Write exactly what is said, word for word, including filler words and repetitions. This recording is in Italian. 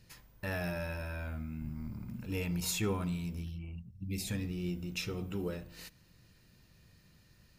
ehm, le emissioni di, emissioni di, di C O due.